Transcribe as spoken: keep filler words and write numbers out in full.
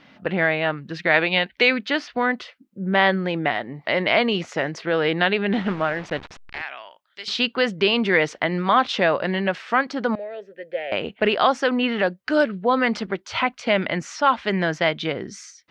but here I am describing it. They just weren't manly men in any sense, really, not even in a modern sense at all. The Sheik was dangerous and macho and an affront to the morals of the day, but he also needed a good woman to protect him and soften those edges.